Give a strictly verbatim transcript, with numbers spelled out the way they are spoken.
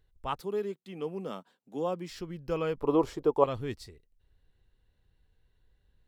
পাথরের একটি নমুনা গোয়া বিশ্ববিদ্যালয়ে প্রদর্শিত করা হয়েছে।